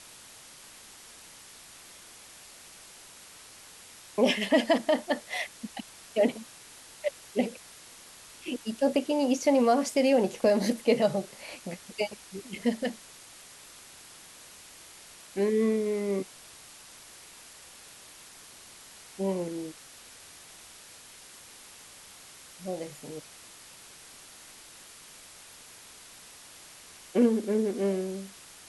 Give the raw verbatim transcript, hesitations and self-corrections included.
よね。なんか意図的に一緒に回してるように聞こえますけど、偶然に。うーん、うん、そうですね。うんうんうん。